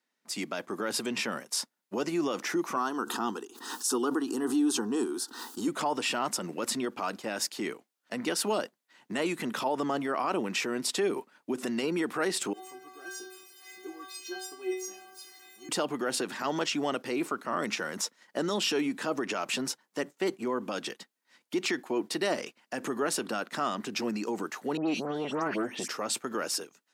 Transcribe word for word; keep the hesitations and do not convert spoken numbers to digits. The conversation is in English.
To you by Progressive Insurance. Whether you love true crime or comedy, celebrity interviews or news, you call the shots on what's in your podcast queue. And guess what? Now you can call them on your auto insurance too with the Name Your Price tool from Progressive. It works just the way it sounds. You tell Progressive how much you want to pay for car insurance, and they'll show you coverage options that fit your budget. Get your quote today at Progressive dot com to join the over twenty-eight million drivers who trust Progressive.